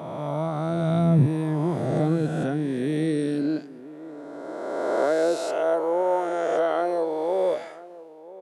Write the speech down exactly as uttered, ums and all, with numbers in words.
ويسألونك عن الروح